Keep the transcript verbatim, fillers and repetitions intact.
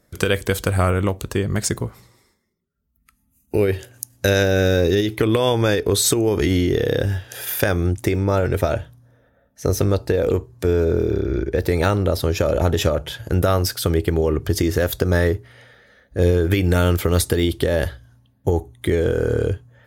direkt efter det här loppet i Mexiko? Oj. Eh, jag gick och la mig och sov i eh, fem timmar ungefär. Sen så mötte jag upp eh, ett gäng andra som kör, hade kört. En dansk som gick i mål precis efter mig. Eh, vinnaren från Österrike. Och... Eh,